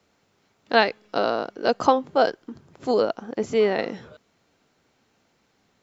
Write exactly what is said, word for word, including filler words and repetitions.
like uh the comfort food ah let's say like